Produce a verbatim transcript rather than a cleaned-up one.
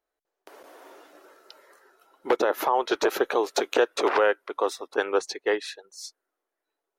But I found it difficult to get to work because of the investigations.